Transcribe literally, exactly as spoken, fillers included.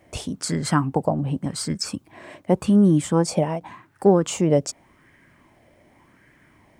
体制上不公平的事情。可听你说起来，过去的